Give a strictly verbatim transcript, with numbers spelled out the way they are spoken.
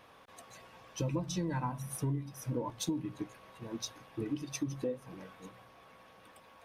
Жолоочийн араас сүүрэг засаг руу очно гэдэг янж тэднийг л ичхүүртэй санагдана.